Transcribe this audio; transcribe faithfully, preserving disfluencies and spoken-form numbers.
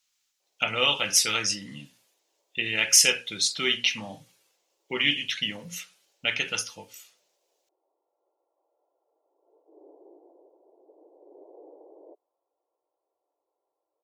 Alors elle se résigne et accepte stoïquement, au lieu du triomphe, la catastrophe.